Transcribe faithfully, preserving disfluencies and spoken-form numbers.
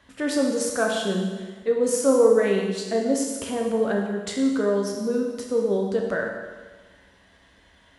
After some discussion, it was so arranged, and Missus Campbell and her two girls moved to the Little Dipper.